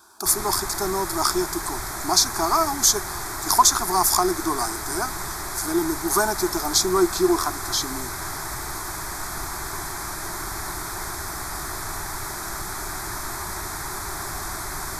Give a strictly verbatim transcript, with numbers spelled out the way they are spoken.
אפילו הכי קטנות והכי עתיקות. מה שקרה הוא שככל שחברה הפכה לגדולה יותר ולמגוונת יותר, אנשים לא הכירו אחד את השני.